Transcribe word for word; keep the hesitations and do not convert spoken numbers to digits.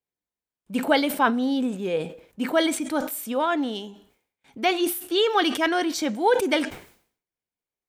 di quelle famiglie, di quelle situazioni, degli stimoli che hanno ricevuti, del